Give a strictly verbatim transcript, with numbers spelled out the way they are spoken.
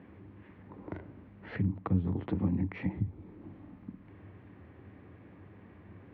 фильм козел ты вонючий